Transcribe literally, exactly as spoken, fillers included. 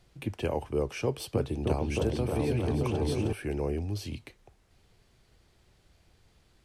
gibt er auch Workshops bei den Darmstädter Ferienkursen für neue Musik.